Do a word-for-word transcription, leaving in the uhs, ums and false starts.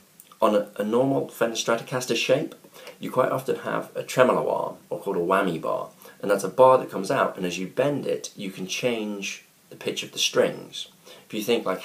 On a, a normal Fender Stratocaster shape, you quite often have a tremolo arm, or called a whammy bar, and that's a bar that comes out, and as you bend it, you can change the pitch of the strings. If you think like